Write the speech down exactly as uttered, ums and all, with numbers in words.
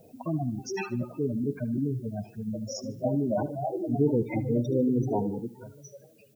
kwamamaza abakorera muri kaminuza ya Pennsylvania muri Leta Zunze Ubumwe za Amerika